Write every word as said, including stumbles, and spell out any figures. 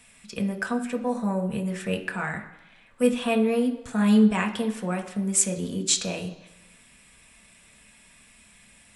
in the comfortable home in the freight car, with Henry plying back and forth from the city each day.